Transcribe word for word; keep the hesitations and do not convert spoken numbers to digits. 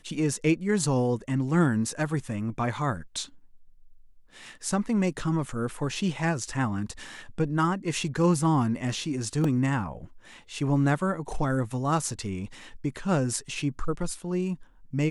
She is eight years old and learns everything by heart. Something may come of her, for she has talent, but not if she goes on as she is doing now. She will never acquire velocity because she purposefully makes